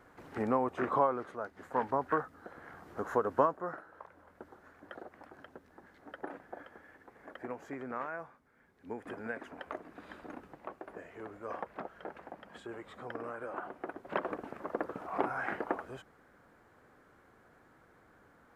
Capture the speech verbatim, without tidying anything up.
You know what your car looks like. The front bumper. Look for the bumper. If you don't see it in the aisle, move to the next one. Okay, here we go. Civic's coming right up. Alright, this